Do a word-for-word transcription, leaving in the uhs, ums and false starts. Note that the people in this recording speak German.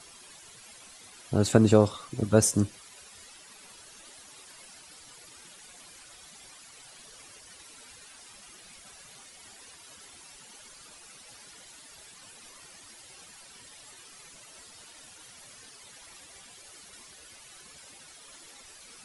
Das fände ich auch am besten.